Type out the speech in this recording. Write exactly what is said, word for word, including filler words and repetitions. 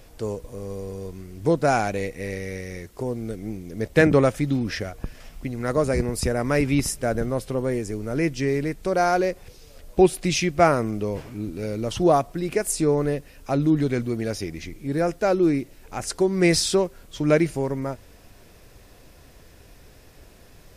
eh, votare eh, con, mettendo la fiducia, quindi una cosa che non si era mai vista nel nostro paese, una legge elettorale, posticipando la sua applicazione a luglio del duemilasedici. In realtà lui ha scommesso sulla riforma